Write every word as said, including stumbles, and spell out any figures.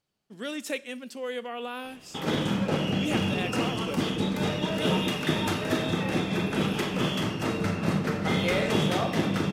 really take inventory of our lives, we have to ask our question. Hands up.